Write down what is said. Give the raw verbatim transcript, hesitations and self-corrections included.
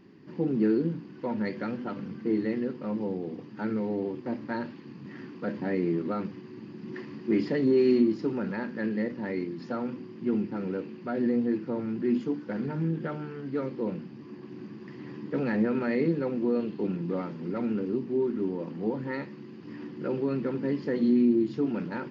hung dữ, con hãy cẩn thận khi lấy nước ở hồ Anuttara. Và thầy, vâng. Vị Sa Di Sumana đành để thầy xong, dùng thần lực bay lên hư không đi suốt cả năm trăm do tuần. Trong ngày hôm ấy, Long Vương cùng đoàn long nữ vui đùa múa hát. Long Vương trông thấy Sa Di Sumana